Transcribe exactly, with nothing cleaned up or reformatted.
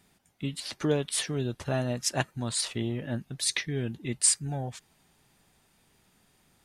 It spread through the planet's atmosphere and obscured its morph.